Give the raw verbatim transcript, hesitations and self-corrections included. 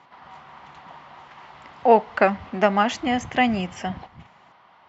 окко домашняя страница